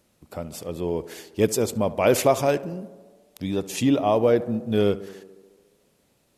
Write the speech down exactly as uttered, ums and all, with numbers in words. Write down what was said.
Du kannst also jetzt erstmal Ball flach halten, wie gesagt, viel arbeiten, eine